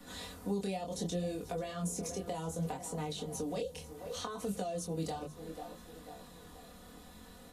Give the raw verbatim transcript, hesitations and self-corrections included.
we'll be able to do around sixty thousand vaccinations a week. Half of those will be done